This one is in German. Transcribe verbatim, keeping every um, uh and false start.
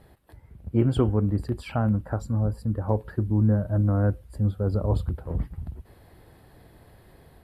Ebenso wurden die Sitzschalen und Kassenhäuschen der Haupttribüne erneuert beziehungsweise ausgetauscht.